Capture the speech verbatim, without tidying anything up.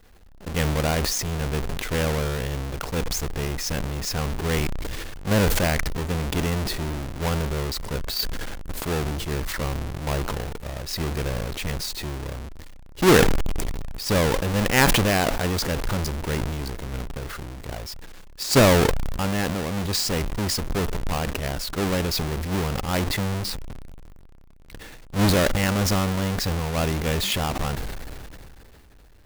again, what I've seen of it in the trailer and the clips that they sent me sound great. Matter of fact, we're going to get into one of those clips before we hear from Michael, uh, so you'll get a, a chance to um, hear it. So, and then after that, I just got tons of great music I'm going to play for you guys. So, on that note, let me just say, please support the podcast. Go write us a review on iTunes. Use our Amazon links. I know a lot of you guys shop on